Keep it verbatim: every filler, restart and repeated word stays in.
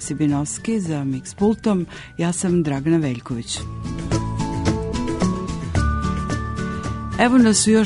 Sibinovski za Mix Pultom. Ja sam Dragana Veljković. Evo nas u još